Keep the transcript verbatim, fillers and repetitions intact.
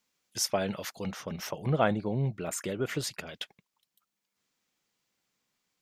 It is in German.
bisweilen aufgrund von Verunreinigungen blassgelbe Flüssigkeit.